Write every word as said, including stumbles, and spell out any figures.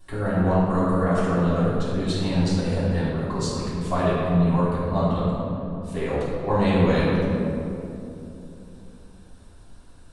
Curran won broker after another into whose hands they had been recklessly confided in New York and London, failed, or made away with.